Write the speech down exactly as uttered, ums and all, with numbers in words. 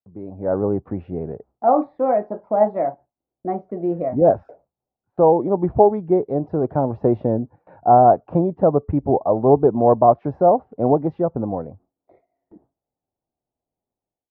for being here. I really appreciate it. Oh, sure. It's a pleasure. Nice to be here. Yes. So, you know, before we get into the conversation, uh, can you tell the people a little bit more about yourself and what gets you up in the morning?